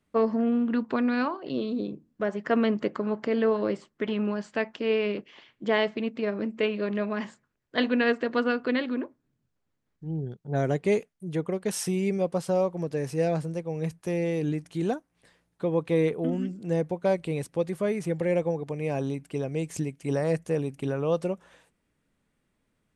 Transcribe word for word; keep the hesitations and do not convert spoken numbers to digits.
Cojo un grupo nuevo y básicamente como que lo exprimo hasta que ya definitivamente digo no más. ¿Alguna vez te ha pasado con alguno? Mm, la verdad que yo creo que sí me ha pasado, como te decía, bastante con este Litkila. Como que hubo Ujú. una época que en Spotify siempre era como que ponía Litkila Mix, Litkila este, Litkila lo otro.